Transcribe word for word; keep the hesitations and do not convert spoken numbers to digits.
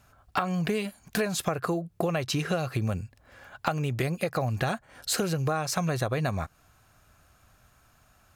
आं बे ट्रेन्सफारखौ गनायथि होआखैमोन। आंनि बेंक एकाउन्टआ सोरजोंबा सामलायजाबाय नामा?